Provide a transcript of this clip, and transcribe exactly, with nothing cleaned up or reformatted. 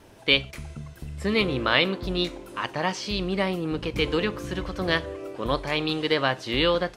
で、常に前向きに新しい未来に向けて努力することがこのタイミングでは重要だと